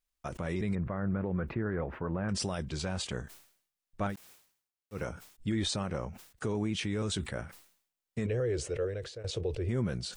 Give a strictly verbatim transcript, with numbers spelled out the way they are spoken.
By eating environmental material for landslide disaster. By Oda, Yusato, Koichi Osuka. In areas that are inaccessible to humans,